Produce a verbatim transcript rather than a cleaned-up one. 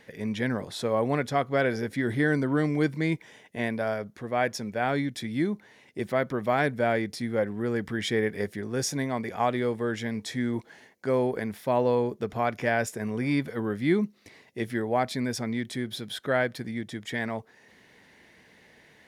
in general. So I want to talk about it as if you're here in the room with me and uh, provide some value to you. If I provide value to you, I'd really appreciate it if you're listening on the audio version to go and follow the podcast and leave a review. If you're watching this on YouTube, subscribe to the YouTube channel.